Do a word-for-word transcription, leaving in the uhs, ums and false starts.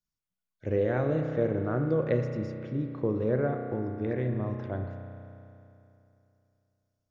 Reale Fernando estis pli kolera ol vere maltrankvila.